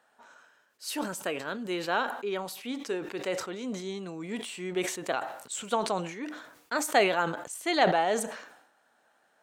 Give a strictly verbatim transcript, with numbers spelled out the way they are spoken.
sur Instagram déjà, et ensuite euh, peut-être LinkedIn ou YouTube, et cetera. Sous-entendu, Instagram, c'est la base.